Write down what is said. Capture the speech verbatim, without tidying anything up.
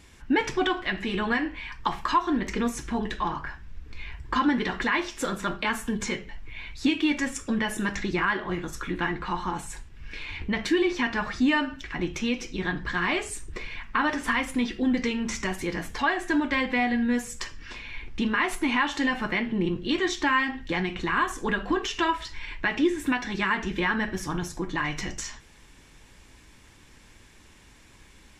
Mit Produktempfehlungen auf kochen mit genuss punkt org. Kommen wir doch gleich zu unserem ersten Tipp. Hier geht es um das Material eures Glühweinkochers. Natürlich hat auch hier Qualität ihren Preis, aber das heißt nicht unbedingt, dass ihr das teuerste Modell wählen müsst. Die meisten Hersteller verwenden neben Edelstahl gerne Glas oder Kunststoff, weil dieses Material die Wärme besonders gut leitet.